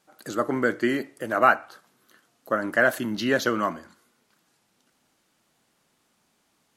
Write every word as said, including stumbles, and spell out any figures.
Es va convertir en abat quan encara fingia ser un home.